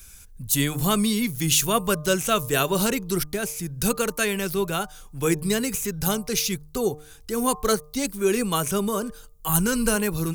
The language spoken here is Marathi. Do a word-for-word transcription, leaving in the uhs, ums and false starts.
जेव्हा मी विश्वाबद्दलचा व्यावहारिकदृष्ट्या सिद्ध करता येण्याजोगा वैज्ञानिक सिद्धांत शिकतो तेव्हा प्रत्येक वेळी माझं मन आनंदाने भरून